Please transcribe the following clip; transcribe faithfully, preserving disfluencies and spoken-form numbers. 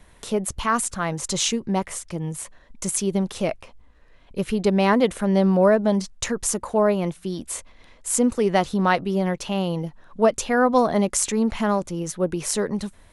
kids' pastimes to shoot Mexicans to see them kick. If he demanded from them moribund terpsichorean feats, simply that he might be entertained, what terrible and extreme penalties would be certain to